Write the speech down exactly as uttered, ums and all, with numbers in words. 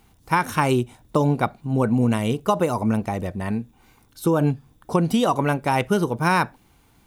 ถ้าใครตรงกับหมวดหมู่ไหนก็ไปออกกำลังกายแบบนั้นส่วนคนที่ออกกำลังกายเพื่อสุขภาพ